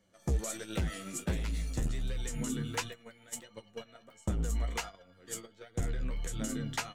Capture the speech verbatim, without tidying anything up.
Vale line, Gigi la lengua, la lengua, na ya babona basada marao. Yelo jagare no pelar entrao.